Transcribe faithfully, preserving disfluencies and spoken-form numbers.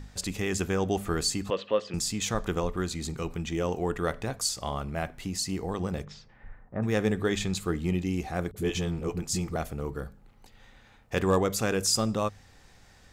S D K is available for C plus plus and C sharp developers using OpenGL or DirectX on Mac, P C, or Linux. And we have integrations for Unity, Havoc Vision, OpenScene, Graph, and Ogre. Head to our website at sundog.